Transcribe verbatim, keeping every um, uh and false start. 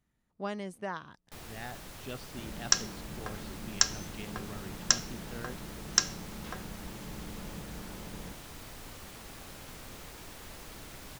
When is that? That, just the ethics course is being on January twenty-third.